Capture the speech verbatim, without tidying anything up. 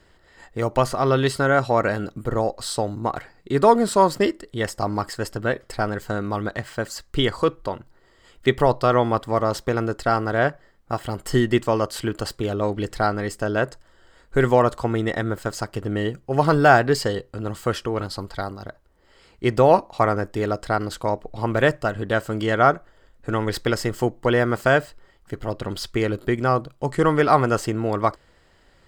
Jag hoppas alla lyssnare har en bra sommar. I dagens avsnitt gästar Max Westerberg, tränare för Malmö F F:s P sjutton. Vi pratar om att vara spelande tränare, varför han tidigt valde att sluta spela och bli tränare istället, hur det var att komma in i M F F:s akademi och vad han lärde sig under de första åren som tränare. Idag har han ett delat tränarskap och han berättar hur det fungerar, hur de vill spela sin fotboll i M F F, vi pratar om spelutbyggnad och hur de vill använda sin målvakt.